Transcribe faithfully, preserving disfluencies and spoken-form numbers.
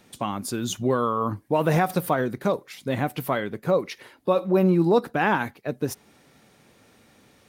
responses were, well, they have to fire the coach. They have to fire the coach. But when you look back at the